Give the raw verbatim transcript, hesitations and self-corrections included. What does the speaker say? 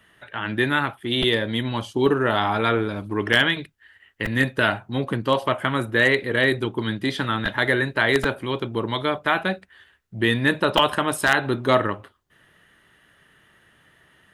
عندنا في ميم مشهور على البروجرامينج ان انت ممكن توفر خمس دقايق قرايه دوكيومنتيشن عن الحاجه اللي انت عايزها في لغه البرمجه بتاعتك، بان انت تقعد خمس ساعات بتجرب.